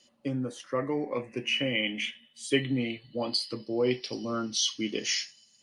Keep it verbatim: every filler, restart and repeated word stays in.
In the struggle of the change, Signe wants the boy to learn Swedish.